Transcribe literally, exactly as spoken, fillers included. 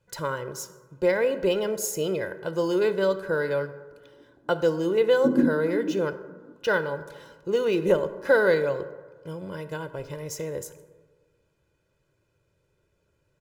Times. Barry Bingham Senior of the Louisville Courier of the Louisville Courier Journal. Louisville Courier. Oh my God, why can't I say this?